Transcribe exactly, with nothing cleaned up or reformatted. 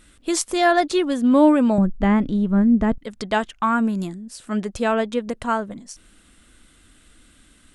His theology was more remote than even that of the Dutch Arminians from the theology of the Calvinists.